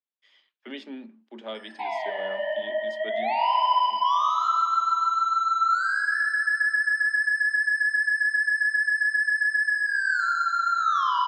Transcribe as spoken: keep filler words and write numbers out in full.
Für mich ein brutal wichtiges Thema, ja. Wie, wie ist es bei dir?